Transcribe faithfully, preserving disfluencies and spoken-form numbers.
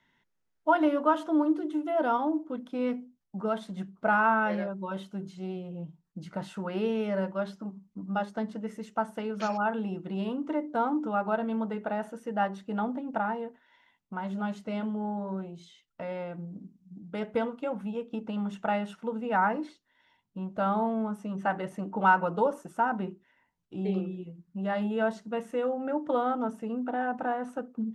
Olha, eu gosto muito de verão, porque gosto de praia, gosto de, de cachoeira, gosto bastante desses passeios ao ar livre. Entretanto, agora me mudei para essa cidade que não tem praia, mas nós temos, eh, be- pelo que eu vi aqui, temos praias fluviais, então, assim, sabe, assim, com água doce, sabe? Sim. E, e aí eu acho que vai ser o meu plano, assim, para para essa.